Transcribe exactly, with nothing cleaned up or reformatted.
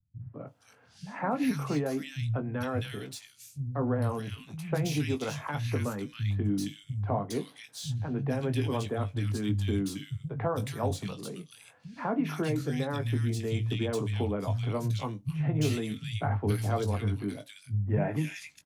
How do you create a narrative around the changes you're going to have to make to targets and the damage it will undoubtedly do to the currency ultimately? How do you create the narrative you need to be able to pull that off? Because I'm, I'm genuinely baffled as to how they might be able to do that. Yeah, I think